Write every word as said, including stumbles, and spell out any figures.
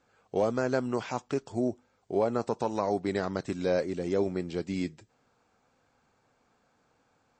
وما لم نحققه ونتطلع بنعمة الله إلى يوم جديد.